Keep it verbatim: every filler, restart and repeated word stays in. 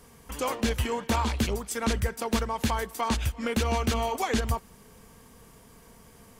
Talk the future, youths in the ghetto, what them a fight for? Me don't know why them a